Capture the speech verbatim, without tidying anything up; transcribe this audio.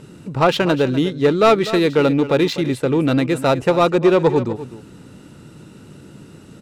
ಭಾಷಣದಲ್ಲಿ ಎಲ್ಲಾ ವಿಷಯಗಳನ್ನು ಪರಿಶೀಲಿಸಲು ನನಗೆ ಸಾಧ್ಯವಾಗದಿರಬಹುದು.